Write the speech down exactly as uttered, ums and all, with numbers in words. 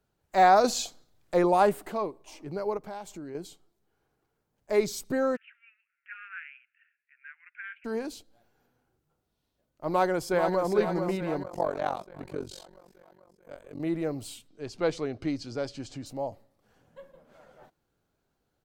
as a life coach. Isn't that what a pastor is? A spiritual guide. Isn't that what a pastor is? I'm not going to say, I'm, I'm leaving the medium part out because mediums, especially in pizzas, that's just too small.